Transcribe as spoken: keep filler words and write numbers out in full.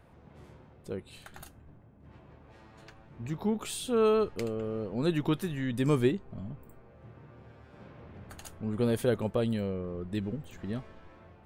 Tac. Du coup, euh, on est du côté du, des mauvais. Hein. Donc, vu qu'on avait fait la campagne euh, des bons, si je puis dire.